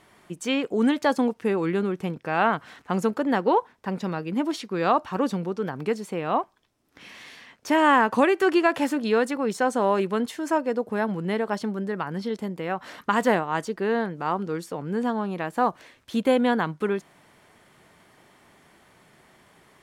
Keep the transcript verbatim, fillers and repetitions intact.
이지 오늘자 선곡표에 올려놓을 테니까 방송 끝나고 당첨 확인해보시고요. 바로 정보도 남겨주세요. 자, 거리두기가 계속 이어지고 있어서 이번 추석에도 고향 못 내려가신 분들 많으실 텐데요. 맞아요. 아직은 마음 놓을 수 없는 상황이라서 비대면 안부를